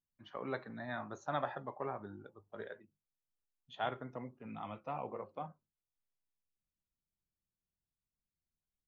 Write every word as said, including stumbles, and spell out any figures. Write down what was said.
مش هقول لك ان هي، بس انا بحب اكلها بال- بالطريقه دي. مش عارف انت ممكن عملتها او جربتها.